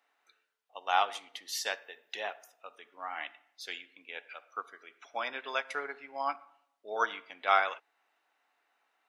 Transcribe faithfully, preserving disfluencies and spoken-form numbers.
allows you to set the depth of the grind. So you can get a perfectly pointed electrode if you want, or you can dial it.